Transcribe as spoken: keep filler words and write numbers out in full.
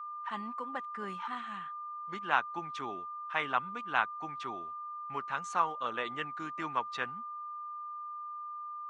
Hắn cũng bật cười ha hả. Bích Lạc cung chủ, hay lắm Bích Lạc cung chủ. Một tháng sau ở Lệ Nhân Cư Tiêu Ngọc Trấn.